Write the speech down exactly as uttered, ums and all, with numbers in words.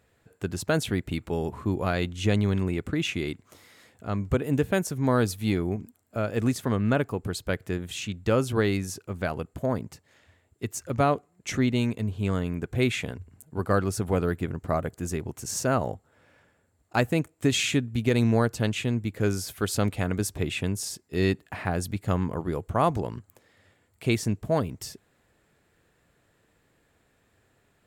the dispensary people who I genuinely appreciate. Um, but in defense of Mara's view, uh, at least from a medical perspective, she does raise a valid point. It's about treating and healing the patient, regardless of whether a given product is able to sell. I think this should be getting more attention because for some cannabis patients, it has become a real problem. Case in point,